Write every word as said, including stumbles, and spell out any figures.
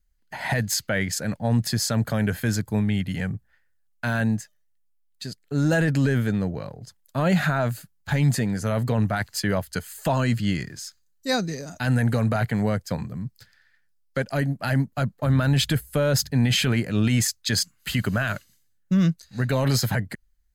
headspace and onto some kind of physical medium and just let it live in the world. I have paintings that I've gone back to after five years. Yeah, yeah. And then gone back and worked on them. But I I I managed to first initially at least just puke them out, mm. regardless of how good